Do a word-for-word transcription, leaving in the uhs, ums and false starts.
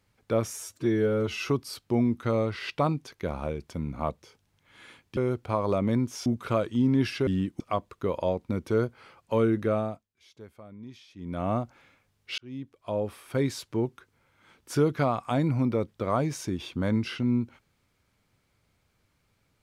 dass der Schutzbunker standgehalten hat. Die Parlaments-ukrainische E U-Abgeordnete Olga Stefanyshina schrieb auf Facebook, circa hundertdreißig Menschen